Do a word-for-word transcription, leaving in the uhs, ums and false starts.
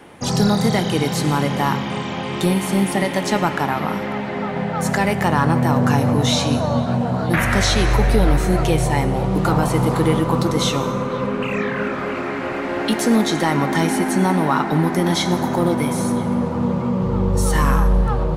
人の手だけで摘まれた厳選された茶葉からは、疲れからあなたを解放し、懐かしい故郷の風景さえも浮かばせてくれることでしょう。いつの時代も大切なのはおもてなしの心です。さあ